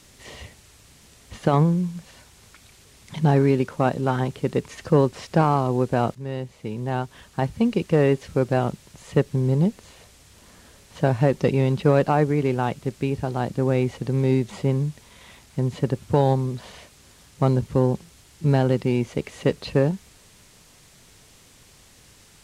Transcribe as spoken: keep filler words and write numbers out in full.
songs, and I really quite like it. It's called Star Without Mercy. Now, I think it goes for about seven minutes, so I hope that you enjoy it. I really like the beat. I like the way it sort of moves in and sort of forms wonderful melodies, et cetera.